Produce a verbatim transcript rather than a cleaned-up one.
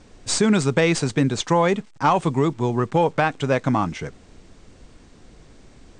As soon as the base has been destroyed, Alpha Group will report back to their command ship.